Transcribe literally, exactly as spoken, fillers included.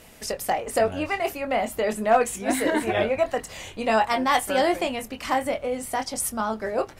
site. So nice. Even if you miss, there's no excuses. You know, you get the, you know, and that's the other thing is because it is such a small group,